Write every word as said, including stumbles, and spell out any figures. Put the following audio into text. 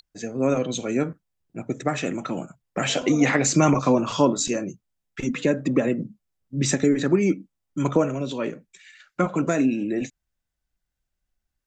زي الموضوع ده وانا صغير. انا كنت بعشق المكرونه، بعشق اي حاجه اسمها مكرونه خالص يعني. ب- بجد يعني. بيسك- بيسابوا لي مكرونه وانا صغير. باكل بقى